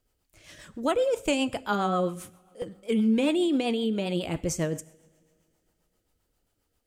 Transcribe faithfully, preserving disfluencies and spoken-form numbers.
What do you think of many, many, many episodes